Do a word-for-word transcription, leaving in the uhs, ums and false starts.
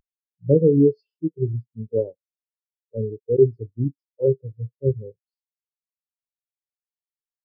Better use heat-resistant glass and retake the beads out of the furnace.